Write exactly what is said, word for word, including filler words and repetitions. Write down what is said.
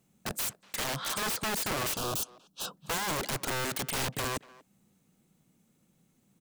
For household solutions, we will upload the J P G.